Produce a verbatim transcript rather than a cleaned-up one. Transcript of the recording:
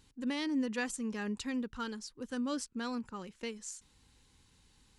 The man in the dressing gown turned upon us with a most melancholy face.